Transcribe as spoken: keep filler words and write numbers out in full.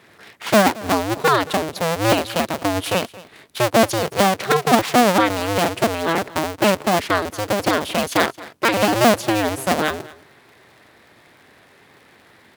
是文化种族灭绝的工具。据估计，有超过十五万名原住民儿童被迫上基督教学校，大约六千人死亡。